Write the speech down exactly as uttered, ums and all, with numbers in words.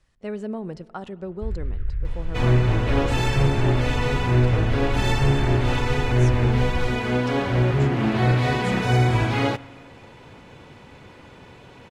There was a moment of utter bewilderment before her mind.